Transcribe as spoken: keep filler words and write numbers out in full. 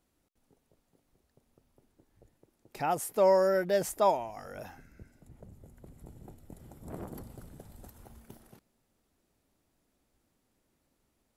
Castor the Star.